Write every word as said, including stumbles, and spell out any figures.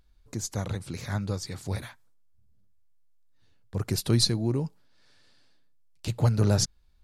que está reflejando hacia afuera. Porque estoy seguro que cuando las